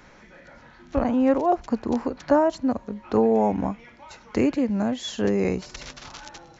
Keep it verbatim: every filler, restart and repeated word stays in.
планировка двухэтажного дома четыре на шесть